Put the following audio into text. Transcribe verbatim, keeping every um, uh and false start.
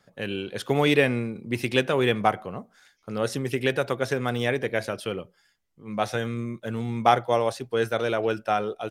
El, es como ir en bicicleta o ir en barco, ¿no? Cuando vas en bicicleta tocas el manillar y te caes al suelo. Vas en, en un barco o algo así, puedes darle la vuelta al, al